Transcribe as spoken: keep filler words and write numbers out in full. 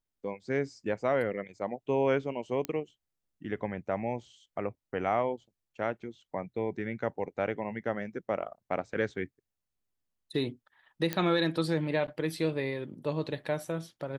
Entonces, ya sabes, organizamos todo eso nosotros y le comentamos a los pelados, muchachos, cuánto tienen que aportar económicamente para, para hacer eso, ¿viste? Sí. Déjame ver entonces, mirar precios de dos o tres casas para